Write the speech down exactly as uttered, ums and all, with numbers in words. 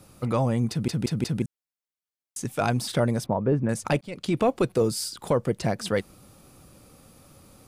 are going to be to be to be to be. If I'm starting a small business, I can't keep up with those corporate texts, right?